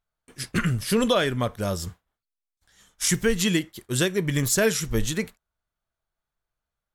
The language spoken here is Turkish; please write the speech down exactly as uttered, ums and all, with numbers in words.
şunu da ayırmak lazım. Şüphecilik, özellikle bilimsel şüphecilik